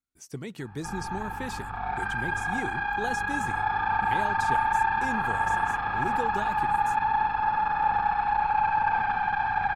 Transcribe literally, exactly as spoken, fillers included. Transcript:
is to make your business more efficient, which makes you less busy. Mail checks, invoices, legal documents.